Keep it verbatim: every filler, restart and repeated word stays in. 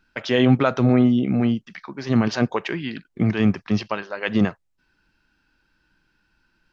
Aquí hay un plato muy, muy típico que se llama el sancocho y el ingrediente principal es la gallina.